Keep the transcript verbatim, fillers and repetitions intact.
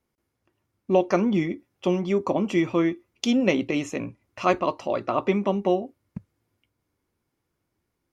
落緊雨仲要趕住去堅尼地城太白台打乒乓波